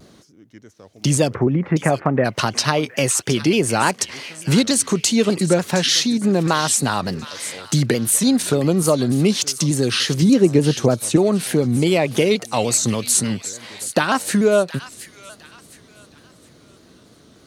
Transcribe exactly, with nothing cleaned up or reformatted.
Dieser Politiker von der Partei S P D sagt, wir diskutieren über verschiedene Maßnahmen. Die Benzinfirmen sollen nicht diese schwierige Situation für mehr Geld ausnutzen. Dafür